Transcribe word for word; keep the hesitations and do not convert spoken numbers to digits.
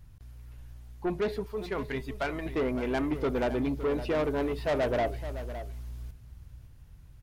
Cumple su función principalmente en el ámbito de la delincuencia organizada grave.